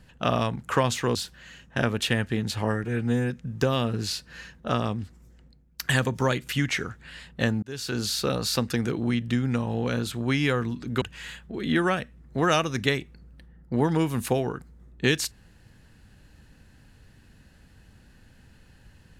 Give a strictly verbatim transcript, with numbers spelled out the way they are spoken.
um, Crossroads have a champion's heart, and it does um, have a bright future. And this is uh, something that we do know as we are go- you're right, we're out of the gate, we're moving forward. It's